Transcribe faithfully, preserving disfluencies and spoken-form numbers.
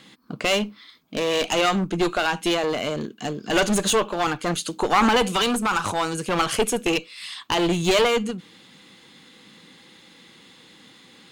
אוקיי? היום בדיוק קראתי על, על, על, אני לא יודעת אם זה קשור לקורונה, כן? פשוט קורא מלא דברים בזמן האחרון, וזה כאילו מלחיץ אותי, על ילד